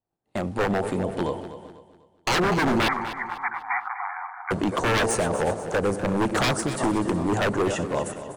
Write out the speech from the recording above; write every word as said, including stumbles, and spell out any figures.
and bromophenol blue. I will be of E. coli sample that has been reconstituted in rehydration buff